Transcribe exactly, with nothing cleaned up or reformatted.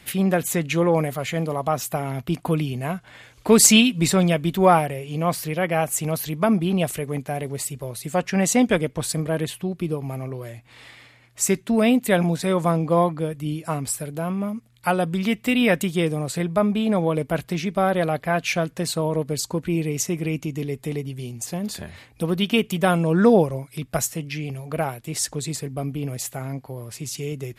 fin dal seggiolone facendo la pasta piccolina. Così bisogna abituare i nostri ragazzi, i nostri bambini a frequentare questi posti. Faccio un esempio che può sembrare stupido, ma non lo è. Se tu entri al Museo Van Gogh di Amsterdam, alla biglietteria ti chiedono se il bambino vuole partecipare alla caccia al tesoro per scoprire i segreti delle tele di Vincent. Sì. Dopodiché ti danno loro il pasteggino gratis, così se il bambino è stanco si siede,